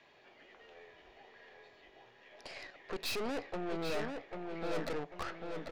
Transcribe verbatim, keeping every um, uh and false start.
Почему у меня не друг?